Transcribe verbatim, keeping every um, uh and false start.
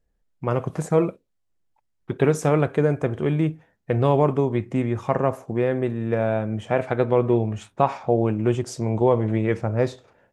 ما انا كنت لسه هقول كنت لسه هقول لك كده، انت بتقول لي ان هو برضه بيدي بيخرف وبيعمل آه، مش عارف حاجات برضه مش صح، واللوجيكس من جوه ما بيفهمهاش.